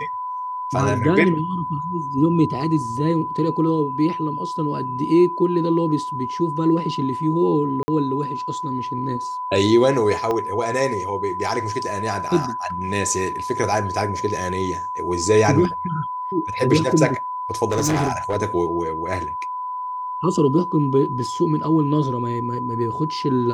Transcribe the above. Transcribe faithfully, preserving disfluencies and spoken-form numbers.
ما هو فانا من ده اللي غير بيعرف عايز يوم يتعاد ازاي، وقلت له كل ده هو بيحلم اصلا، وقد ايه كل ده اللي هو بيس- بتشوف بقى الوحش اللي فيه هو، واللي هو اللي وحش اصلا مش الناس. ايوه، ويحاول هو اناني، هو بي- بيعالج مشكله الانانيه عند جدا. عند الناس. هي الفكره بتعالج بتعالج مشكله الانانيه، وازاي يعني ما وبيحكم ما تحبش وبيحكم نفسك وتفضل نفسك بنظرة. على اخواتك و- و- واهلك. حصل، وبيحكم ب- بالسوء من اول نظره، ما, ما, ما بياخدش